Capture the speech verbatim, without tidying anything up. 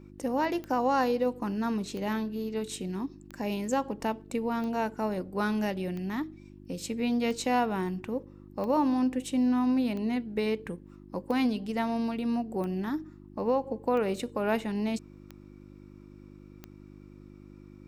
Tewali kawaayiro konna mu kirangiriro kino kayinza kutaputibwa ng'akawa eggwanga lyonna, ekibinja ky'abantu oba omuntu kinnoomu yenna ebbeetu okwenyigira mu mulimu gwonna oba okukola ekikolwa kyonna